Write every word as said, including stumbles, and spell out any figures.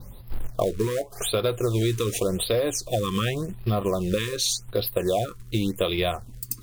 El blog serà traduït al francès, alemany, neerlandès, castellà i italià.